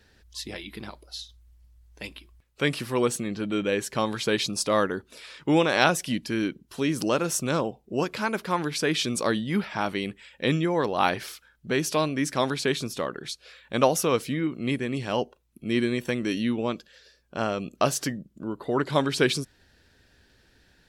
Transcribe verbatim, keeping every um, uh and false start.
see how you can help us. Thank you. Thank you for listening to today's Conversation Starter. We want to ask you to please let us know, what kind of conversations are you having in your life based on these conversation starters? And also, if you need any help, need anything that you want um, us to record a conversation